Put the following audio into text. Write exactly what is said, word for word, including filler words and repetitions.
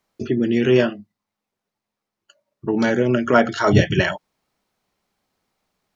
พิมพ์วันนี้เรื่องรู้ไหมเรื่องนั้นกลายเป็นข่าวใหญ่ไปแล้ว